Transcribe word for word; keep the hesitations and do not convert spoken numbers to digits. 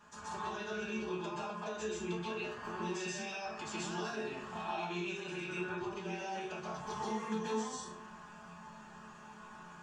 Comentarle importante de su historia, de decía que su madre ha vivido en el recuerdo de la